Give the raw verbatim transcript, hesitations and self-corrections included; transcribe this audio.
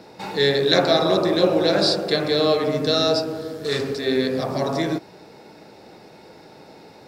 Eh, la Carlota y la Bulash, que han quedado habilitadas este, a partir de